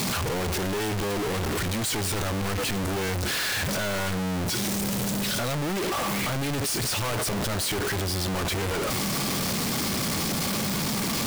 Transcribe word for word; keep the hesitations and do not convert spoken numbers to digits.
or the label or the producers that I'm working with, and and I'm really, I mean, it's it's hard sometimes to hear criticism or to hear that